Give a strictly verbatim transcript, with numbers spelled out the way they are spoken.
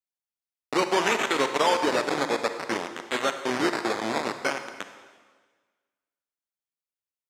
proponessero Prodi alla prima votazione e raccogliessero nuove firme,